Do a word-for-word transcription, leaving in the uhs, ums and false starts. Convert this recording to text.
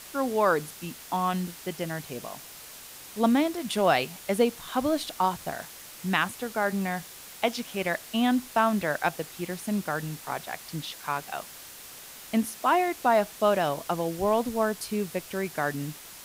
rewards beyond the dinner table. LaManda Joy is a published author, master gardener, educator, and founder of the Peterson Garden Project in Chicago. Inspired by a photo of a World War Two victory garden